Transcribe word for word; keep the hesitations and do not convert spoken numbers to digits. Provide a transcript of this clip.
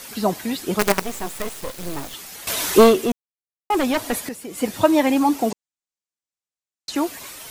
de plus en plus et regarder sans cesse l'image. Et, et d'ailleurs, parce que c'est, c'est le premier élément de congrégation,